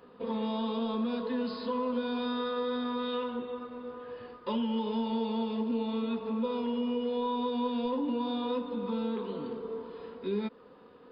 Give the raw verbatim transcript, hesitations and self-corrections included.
قامت الصلاة الله أكبر الله أكبر.